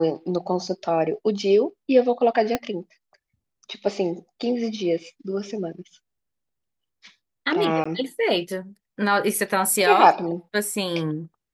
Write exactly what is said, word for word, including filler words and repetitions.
no consultório o D I U e eu vou colocar dia trinta. Tipo assim, quinze dias, duas semanas. Amiga, Tá perfeito. Não, e você tá que ansiosa? rápido. Tipo assim.